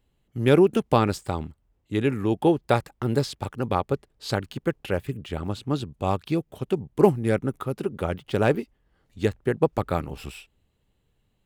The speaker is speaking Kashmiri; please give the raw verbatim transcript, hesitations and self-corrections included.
مےٚ روٗد نہٕ پانس تام ییٚلہ لوٗکو تتھ اندس پکنہٕ باپت سڑکہ پیٹھ ٹریفک جامس منٛز باقیو کھۄتہٕ برٛونٛہہ نیرنہٕ خٲطرٕ گاڑِ چلاوِ یتھ پیٹھ بہٕ پکان اوسُس۔